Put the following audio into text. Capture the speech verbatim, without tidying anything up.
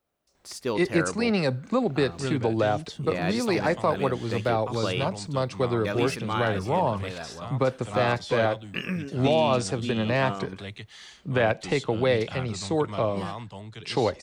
still it, terrible. It's leaning a little bit um, to the left, but yeah, really I, I thought what it was about was not so much whether yeah, abortion is right or wrong, well. but the fact that laws have been enacted that take away any sort of choice.